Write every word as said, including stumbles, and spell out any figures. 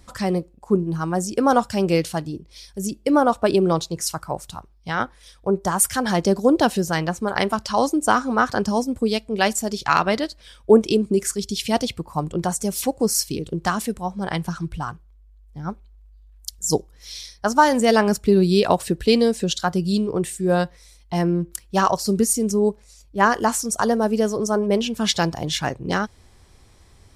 keine Kunden haben, weil sie immer noch kein Geld verdienen, weil sie immer noch bei ihrem Launch nichts verkauft haben, ja. Und das kann halt der Grund dafür sein, dass man einfach tausend Sachen macht, an tausend Projekten gleichzeitig arbeitet und eben nichts richtig fertig bekommt und dass der Fokus fehlt. Und dafür braucht man einfach einen Plan, ja. So, das war ein sehr langes Plädoyer auch für Pläne, für Strategien und für, ähm, ja, auch so ein bisschen so, ja, lasst uns alle mal wieder so unseren Menschenverstand einschalten, ja.